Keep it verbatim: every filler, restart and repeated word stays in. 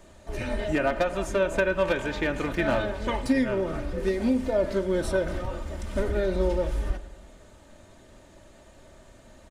Era cazul să se renoveze și într-un final. Sigur, de mult ar trebui să rezolvă.